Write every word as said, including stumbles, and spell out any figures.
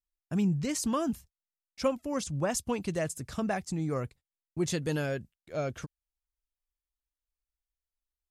I mean, this month, Trump forced West Point cadets to come back to New York, which had been a, a